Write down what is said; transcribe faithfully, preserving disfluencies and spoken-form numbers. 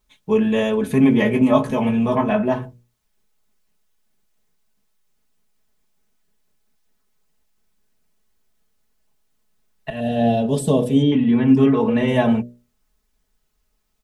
وال- والفيلم بيعجبني اكتر من المره اللي قبلها. آه بص، هو في اليومين دول اغنيه